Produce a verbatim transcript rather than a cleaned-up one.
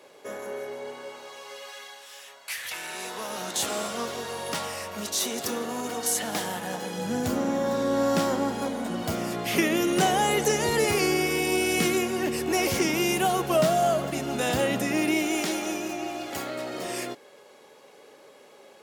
그리워져 미치도록 사랑은 그날들이 내 잃어버린 날들이